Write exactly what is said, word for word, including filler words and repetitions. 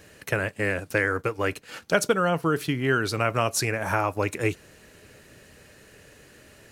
kind of eh, there, but like that's been around for a few years and I've not seen it have like a